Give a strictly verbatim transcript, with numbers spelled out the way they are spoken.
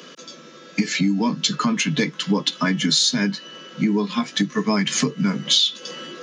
If you want to contradict what I just said, you will have to provide footnotes.